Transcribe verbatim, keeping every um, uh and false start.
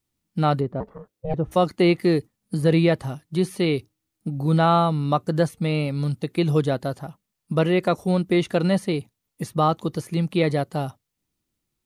ना देता था। ये तो फ़क़्त एक ज़रिया था जिससे गुनाह मक़दस में मुंतकिल हो जाता था। बर्रे का खून पेश करने से इस बात को तस्लीम किया जाता